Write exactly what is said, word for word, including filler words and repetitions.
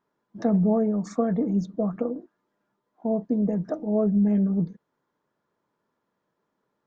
The boy offered his bottle, hoping that the old man would.